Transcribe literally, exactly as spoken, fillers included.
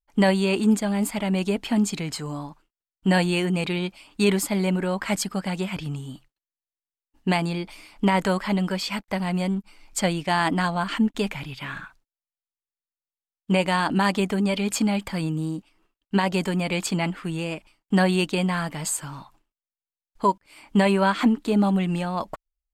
너희의 인정한 사람에게 편지를 주어 너희의 은혜를 예루살렘으로 가지고 가게 하리니 만일 나도 가는 것이 합당하면 저희가 나와 함께 가리라. 내가 마게도냐를 지날 터이니 마게도냐를 지난 후에 너희에게 나아가서 혹 너희와 함께 머물며